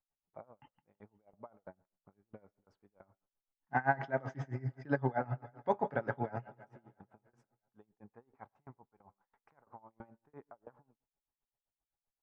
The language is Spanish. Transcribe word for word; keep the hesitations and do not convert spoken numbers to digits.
eh, jugar Valorant. No sé si lo has, lo has pillado. Ah, claro, sí, sí, sí, sí le he jugado. Poco, pero le he jugado. Sí, entonces le intenté dedicar tiempo, pero claro, como mi mente había